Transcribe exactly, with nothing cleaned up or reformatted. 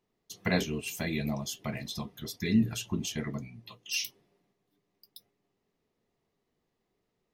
Els presos feien a les parets del castell es conserven tots.